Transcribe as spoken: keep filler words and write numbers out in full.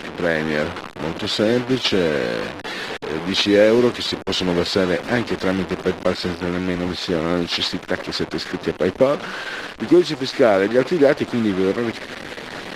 Premier, molto semplice, dieci euro che si possono versare anche tramite PayPal senza nemmeno vi sia una necessità che siete iscritti a PayPal. Il codice fiscale e gli altri dati quindi vi verrà